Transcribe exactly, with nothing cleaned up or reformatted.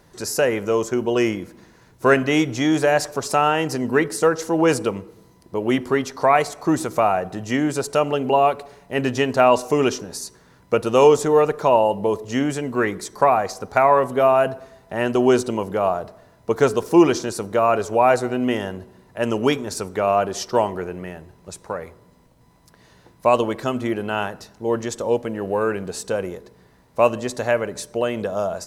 to save those who believe. For indeed Jews ask for signs and Greeks search for wisdom, but we preach Christ crucified, to Jews a stumbling block and to Gentiles foolishness. But to those who are the called, both Jews and Greeks, Christ, the power of God and the wisdom of God. Because the foolishness of God is wiser than men, and the weakness of God is stronger than men. Let's pray. Father, we come to you tonight, Lord, just to open your word and to study it. Father, just to have it explained to us.